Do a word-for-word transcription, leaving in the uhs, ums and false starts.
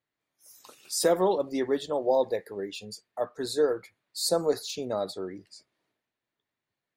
Several of the original wall decorations are preserved, some with chinoiseries.